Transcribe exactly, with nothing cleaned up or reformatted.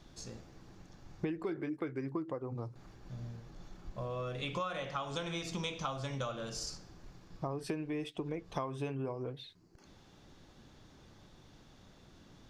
से। बिल्कुल बिल्कुल बिल्कुल पढ़ूंगा। और एक और है thousand ways to make thousand dollars. Thousand ways to make thousand dollars.